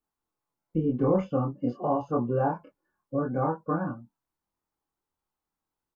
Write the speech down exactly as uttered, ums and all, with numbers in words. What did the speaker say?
The dorsum is also black or dark brown.